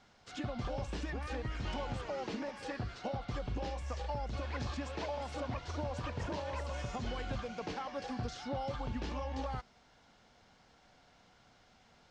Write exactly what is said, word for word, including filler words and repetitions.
Get them all stinted, flows augmented, off your boss. The author is just awesome across the cross. I'm whiter than the powder through the straw when you blow line.